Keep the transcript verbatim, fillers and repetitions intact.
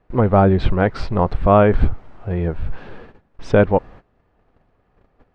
my values from x, zero to five. I have said what